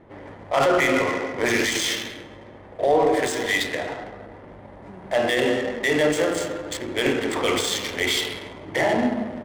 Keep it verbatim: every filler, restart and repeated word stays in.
Other people will reach all the facilities there. And then they themselves will be very difficult situation. Then